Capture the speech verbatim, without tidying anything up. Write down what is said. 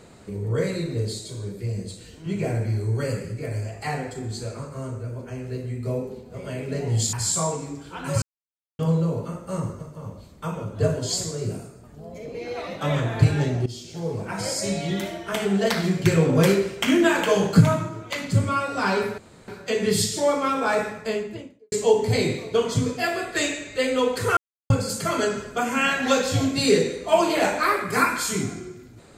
Readiness to revenge. You got to be ready. You got to have an attitude to say, uh-uh, devil, I ain't letting you go. I ain't letting you. I saw you. I said, no, no, uh-uh, uh-uh. I'm a devil slayer. I'm a demon destroyer. I see you. I ain't letting you get away. You're not going to come into my life and destroy my life and think it's okay. Don't you ever think there ain't no consequences coming behind what you did. Oh, yeah, I got you.